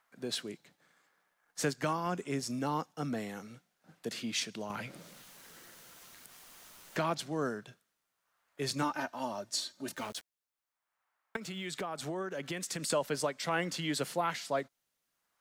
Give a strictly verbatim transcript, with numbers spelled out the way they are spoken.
this week. It says, God is not a man that he should lie. God's word is not at odds with God's word. Trying to use God's word against himself is like trying to use a flashlight